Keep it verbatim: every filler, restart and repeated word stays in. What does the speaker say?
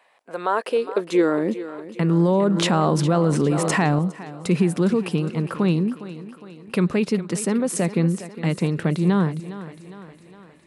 The Marquis of Douro and Lord Charles Wellesley's Tale to His Little King and Queen, completed December second, eighteen twenty-nine.